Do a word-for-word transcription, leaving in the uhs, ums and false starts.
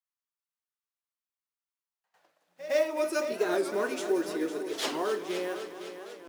Hey, what's up, you guys? Marty Schwartz here with Guitar Jam